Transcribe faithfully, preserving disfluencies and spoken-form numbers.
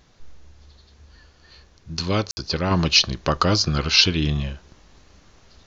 двадцать рамочный показано расширение